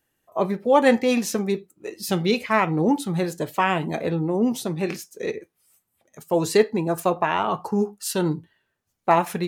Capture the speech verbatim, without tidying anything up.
Og vi bruger den del, som vi, som vi ikke har nogen som helst erfaringer, eller nogen som helst øh, forudsætninger for bare at kunne sådan, bare fordi